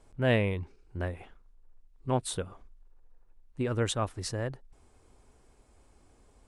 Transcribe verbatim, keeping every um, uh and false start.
Nay, nay, not so, the other softly said.